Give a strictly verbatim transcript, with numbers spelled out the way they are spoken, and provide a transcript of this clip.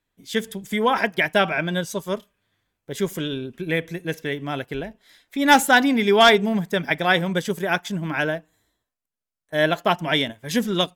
شفت في واحد قاعد تابعه من الصفر بشوف البلاي ليتس بلاي ماله كله. في ناس ثانيين اللي وايد مو مهتم حق رايهم بشوف رياكشنهم على لقطات معينه، فشوف